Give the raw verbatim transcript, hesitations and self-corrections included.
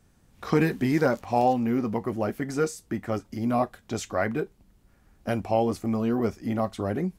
Could it be that Paul knew the Book of Life exists because Enoch described it? And Paul is familiar with Enoch's writing?